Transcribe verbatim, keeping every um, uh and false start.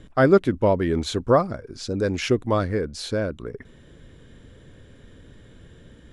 I looked at Bobby in surprise and then shook my head sadly.